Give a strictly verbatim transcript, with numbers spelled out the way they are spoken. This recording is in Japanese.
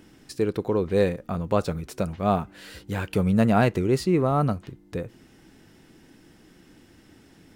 してるところであのばあちゃんが言ってたのが、いや今日みんなに会えて嬉しいわなんて言って、